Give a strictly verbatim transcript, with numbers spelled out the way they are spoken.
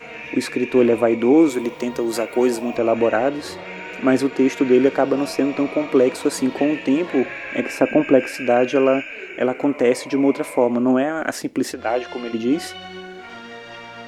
O escritor ele é vaidoso, ele tenta usar coisas muito elaboradas, mas o texto dele acaba não sendo tão complexo assim. Com o tempo, é que essa complexidade ela, ela acontece de uma outra forma. Não é a simplicidade, como ele diz,